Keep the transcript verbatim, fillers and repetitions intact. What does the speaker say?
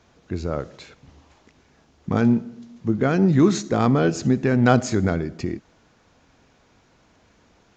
gesagt. Man begann just damals mit der Nationalität.